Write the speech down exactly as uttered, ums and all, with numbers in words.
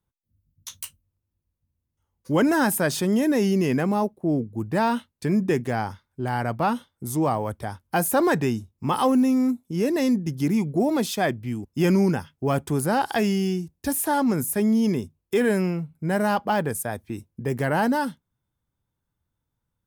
Wannan hasashen yanayi ne na mako guda tun daga Laraba zuwa wata. A sama dai ma'aunin yanayin digiri goma sha biyu ya nuna, wato za a yi ta samun sanyi ne irin na raɓa da safe. Daga rana